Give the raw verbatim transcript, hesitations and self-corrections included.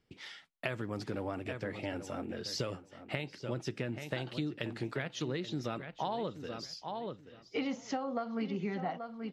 everyone's going to want to get their hands on this. So, Hank, once again, thank you and congratulations on all of this. All of this. It is so lovely to hear that.